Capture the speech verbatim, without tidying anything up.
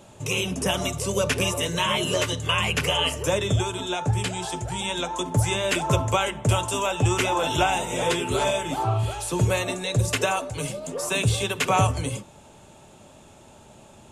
Game turned me to a beast and I love it, my God. Daddy loaded la pimi, je pille la contière. The body done to I loot it with light, yeah, ready. So many niggas doubt me, say shit about me.